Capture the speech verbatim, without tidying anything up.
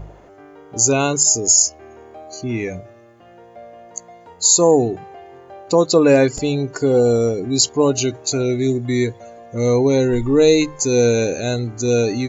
the answers here. So totally I think uh, this project uh, will be uh, very great, uh, and uh, if